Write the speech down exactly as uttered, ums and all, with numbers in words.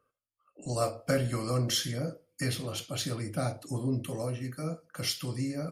La periodòncia és l'especialitat odontològica que estudia